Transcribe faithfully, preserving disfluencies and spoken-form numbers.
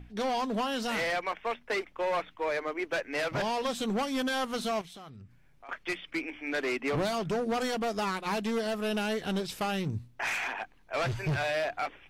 Go on, why is that? Uh, my first time caller, Scotty. I'm a wee bit nervous. Oh, listen, what are you nervous of, son? I'm just speaking from the radio. Well, don't worry about that. I do it every night and it's fine. Listen, uh, I've